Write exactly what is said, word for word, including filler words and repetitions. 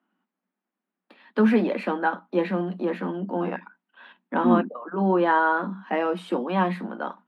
都是野生的，野生野生公园儿，然后嗯。有鹿呀，还有熊呀什么的。